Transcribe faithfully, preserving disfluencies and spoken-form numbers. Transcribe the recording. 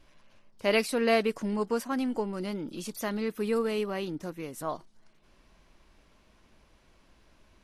데렉 숄레비 국무부 선임 고문은 이십삼 일 브이오에이와의 인터뷰에서